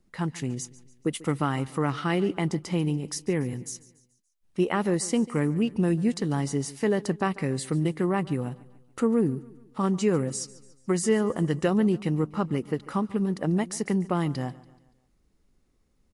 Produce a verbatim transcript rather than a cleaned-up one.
countries, which provide for a highly entertaining experience. The Avosynchro Ritmo utilizes filler tobaccos from Nicaragua, Peru, Honduras, Brazil and the Dominican Republic that complement a Mexican binder.